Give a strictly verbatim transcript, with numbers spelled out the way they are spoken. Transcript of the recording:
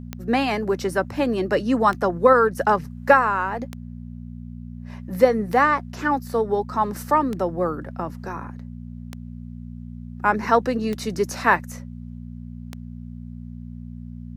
man, which is opinion, but you want the words of God, then that counsel will come from the word of God. I'm helping you to detect